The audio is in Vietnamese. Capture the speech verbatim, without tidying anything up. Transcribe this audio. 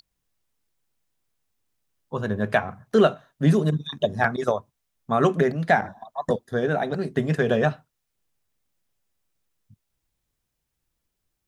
Ô, thời điểm nhập cảng à? Tức là ví dụ như anh cảnh hàng đi rồi mà lúc đến cảng nó nộp thuế là anh vẫn bị tính cái thuế đấy à?